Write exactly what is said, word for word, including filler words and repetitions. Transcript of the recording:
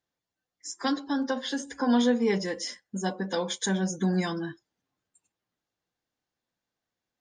„Skąd pan to wszystko może wiedzieć?” — zapytał szczerze zdumiony.